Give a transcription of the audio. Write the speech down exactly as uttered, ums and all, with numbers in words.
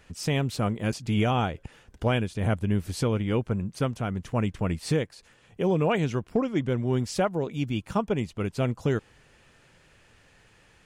Samsung S D I. The plan is to have the new facility open sometime in twenty twenty-six. Illinois has reportedly been wooing several E V companies, but it's unclear